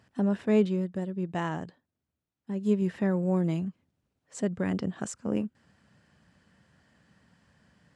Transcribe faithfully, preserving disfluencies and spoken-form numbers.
I'm afraid you had better be bad. I give you fair warning, said Brandon huskily.